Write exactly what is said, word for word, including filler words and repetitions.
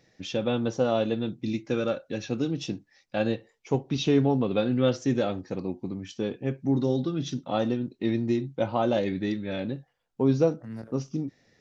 Ya ben mesela ailemle birlikte bera- yaşadığım için yani çok bir şeyim olmadı. Ben üniversiteyi de Ankara'da okudum işte. Hep burada olduğum için ailemin evindeyim ve hala evdeyim yani. O yüzden Anladım. nasıl diyeyim,